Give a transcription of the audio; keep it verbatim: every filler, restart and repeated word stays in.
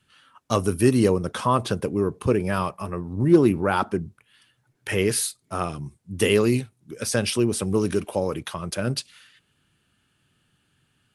of the video and the content that we were putting out on a really rapid pace, um, daily, essentially, with some really good quality content.